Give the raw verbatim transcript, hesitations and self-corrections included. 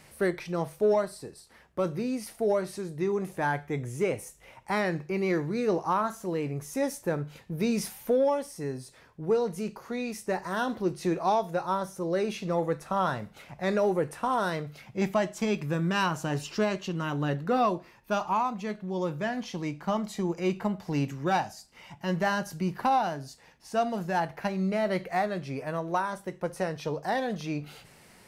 frictional forces. But these forces do in fact exist. And in a real oscillating system, these forces will decrease the amplitude of the oscillation over time. And over time, if I take the mass, I stretch and I let go, the object will eventually come to a complete rest. And that's because some of that kinetic energy and elastic potential energy